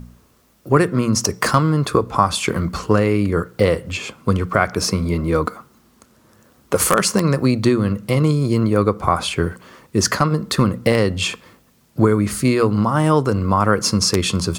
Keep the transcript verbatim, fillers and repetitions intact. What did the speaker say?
what it means to come into a posture and play your edge when you're practicing yin yoga. The first thing that we do in any yin yoga posture is come into an edge where we feel mild and moderate sensations of